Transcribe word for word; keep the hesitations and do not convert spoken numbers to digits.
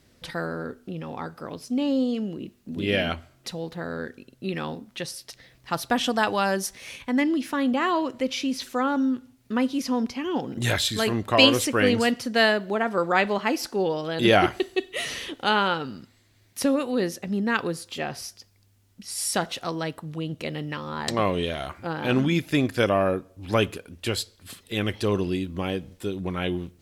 her, you know, our girl's name. We, we yeah. told her, you know, just how special that was. And then we find out that she's from Mikey's hometown. Yeah, she's like, from Colorado Springs. Basically went to the, whatever, rival high school. And yeah. um, so it was, I mean, that was just such a like wink and a nod. Oh yeah. Um, and we think that our, like, just anecdotally, my, the, when I